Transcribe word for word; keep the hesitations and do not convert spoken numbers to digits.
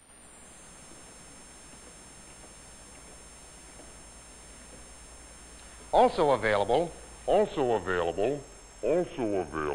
Also available, also available, also available.